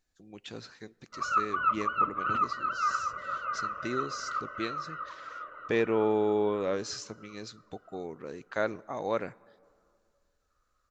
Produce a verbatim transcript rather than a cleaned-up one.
mucha gente que esté bien, por lo menos de sus sentidos, lo piense, pero a veces también es un poco radical ahora.